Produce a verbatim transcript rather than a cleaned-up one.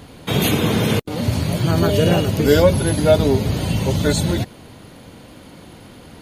రేవంత్ రెడ్డి గారు ఒక press meet